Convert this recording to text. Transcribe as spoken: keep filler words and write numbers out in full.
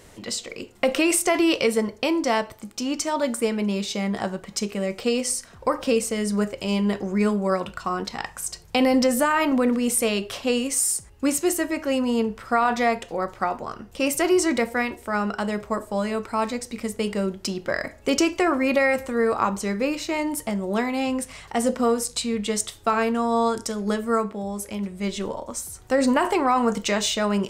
industry. A case study is an in-depth, detailed examination of a particular case or cases within real-world context. And in design, when we say case, we specifically mean project or problem. Case studies are different from other portfolio projects because they go deeper. They take their reader through observations and learnings as opposed to just final deliverables and visuals. There's nothing wrong with just showing